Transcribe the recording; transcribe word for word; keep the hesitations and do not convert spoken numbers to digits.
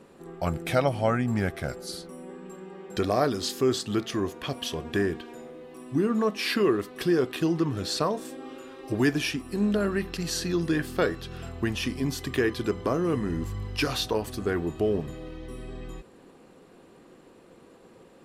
On Kalahari meerkats. Delilah's first litter of pups are dead. We're not sure if Cleo killed them herself, or whether she indirectly sealed their fate when she instigated a burrow move just after they were born.